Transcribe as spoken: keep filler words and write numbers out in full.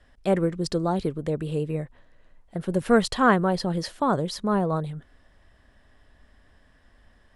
Edward was delighted with their behavior, and for the first time I saw his father smile on him.